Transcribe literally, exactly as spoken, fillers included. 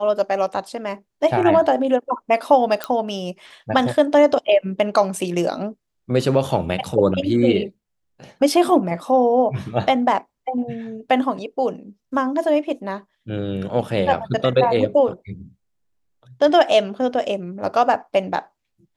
เราจะไปโลตัสใช่ไหมได้ใช่ไม่รู้ว่าแต่มีหรือเปล่าแมคโครแมคโครมีแมคโครมันขึ้นต้นด้วยตัวเอ็มเป็นกล่องสีเหลืองไม่ใช่ว่าของแมคโครนะพี่ มีไม่ใช่ของแมคโครเป็นแบบเป็นเป็นของญี่ปุ่นมั้งถ้าจะไม่ผิดนะอืมโอเคแต่ครับขึ้นมันจะเป็นต้นด้วยเอฟแบรนด์ญี่ปุ่นต้นตัวเอ็มคือตัวเอ็มแล้วก็แบบเป็นแบบ